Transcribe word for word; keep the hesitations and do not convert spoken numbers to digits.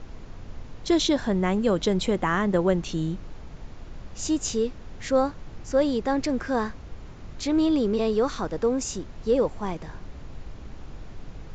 这是很难有正确答案的问题。西奇说，所以当政客啊，殖民里面有好的东西，也有坏的。